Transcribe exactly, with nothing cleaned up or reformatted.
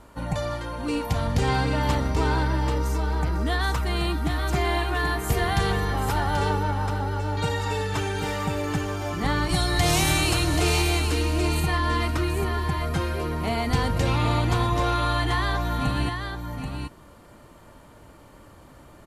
We found love at once, and nothing could tear us apart. Now you're laying here beside me, and I don't know what I feel.